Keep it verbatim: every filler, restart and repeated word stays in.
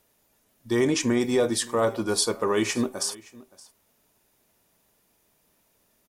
Danish media described the separation as